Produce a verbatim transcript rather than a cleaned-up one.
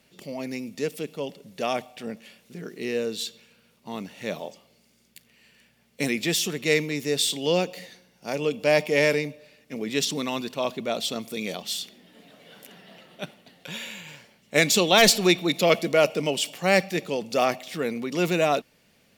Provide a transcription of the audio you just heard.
disappointing, difficult doctrine there is on hell. And he just sort of gave me this look. I looked back at him, and we just went on to talk about something else. And so last week we talked about the most practical doctrine. We live it out